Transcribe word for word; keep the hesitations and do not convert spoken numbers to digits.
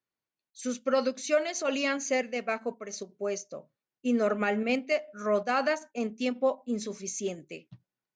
Sus producciones solían ser de bajo presupuesto y normalmente rodadas en tiempo insuficiente.